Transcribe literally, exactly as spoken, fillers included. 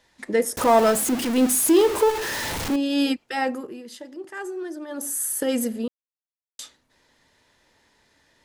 da escola cinco e vinte e cinco e pego e chego em casa mais ou menos seis e vinte.